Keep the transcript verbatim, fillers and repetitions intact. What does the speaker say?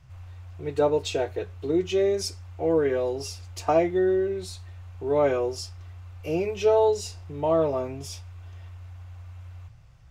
Let me double check it. Blue Jays, Orioles, Tigers, Royals, Angels, Marlins,